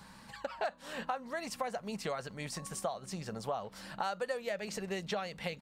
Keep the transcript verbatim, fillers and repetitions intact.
I'm really surprised that Meteor hasn't moved since the start of the season as well. Uh, but no, yeah, basically the giant pig